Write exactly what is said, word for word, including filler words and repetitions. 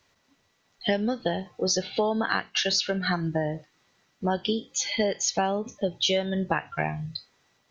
Her mother was a former actress from Hamburg, Margit Herzfeld of German background.